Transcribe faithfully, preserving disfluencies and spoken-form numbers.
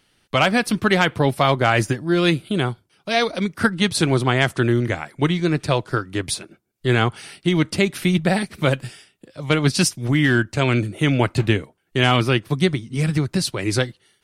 But I've had some pretty high-profile guys that really, you know, like I, I mean, Kirk Gibson was my afternoon guy. What are you going to tell Kirk Gibson? You know, he would take feedback, but but it was just weird telling him what to do. You know, I was like, well, Gibby, you got to do it this way. And he's like,